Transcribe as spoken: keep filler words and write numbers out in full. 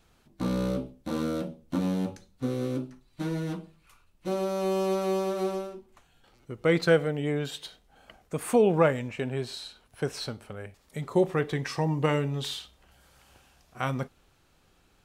Beethoven used the full range in his Fifth Symphony, incorporating trombones and the